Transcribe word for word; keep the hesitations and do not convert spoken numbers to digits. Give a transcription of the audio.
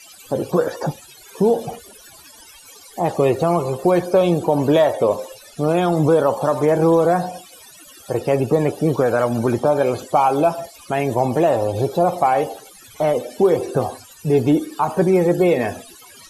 di questo. Uh. Ecco, diciamo che questo è incompleto, non è un vero e proprio errore, perché dipende comunque dalla mobilità della spalla, ma è incompleto. Se ce la fai è questo, devi aprire bene,